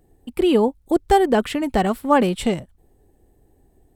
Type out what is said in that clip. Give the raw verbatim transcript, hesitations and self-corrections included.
ટેકરીઓ ઉત્તર દક્ષિણ તરફ વળે છે.